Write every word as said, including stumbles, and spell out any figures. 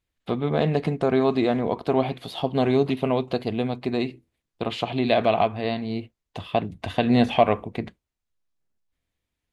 فبما انك انت رياضي يعني واكتر واحد في اصحابنا رياضي، فانا قلت اكلمك كده ايه ترشح لي لعبة العبها، يعني ايه تخل... تخليني اتحرك وكده.